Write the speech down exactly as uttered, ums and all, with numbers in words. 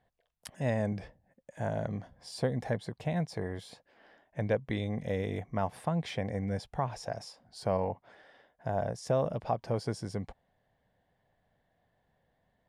And um, certain types of cancers end up being a malfunction in this process. So uh, cell apoptosis is important.